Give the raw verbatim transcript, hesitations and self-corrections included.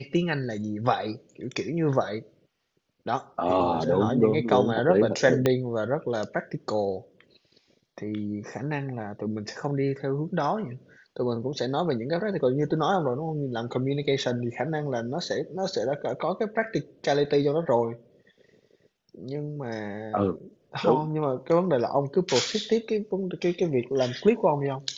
tiếng Anh là gì vậy, kiểu kiểu như vậy đó. Thì mình Ờ, sẽ hỏi đúng những cái đúng câu đúng, mà hợp rất lý là hợp lý. trending và rất là practical, thì khả năng là tụi mình sẽ không đi theo hướng đó nhỉ. Tụi mình cũng sẽ nói về những cái practical như tôi nói không rồi đúng không, như làm communication thì khả năng là nó sẽ nó sẽ đã có, có cái practicality trong đó rồi, nhưng mà Ừ, đúng. không nhưng mà cái vấn đề là ông cứ proceed tiếp cái vấn- cái cái việc làm clip của ông đi không.